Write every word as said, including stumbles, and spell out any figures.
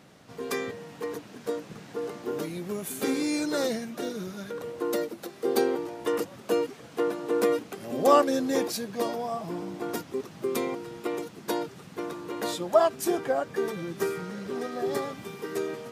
We were feeling good, and wanting it to go on. So I took our good feeling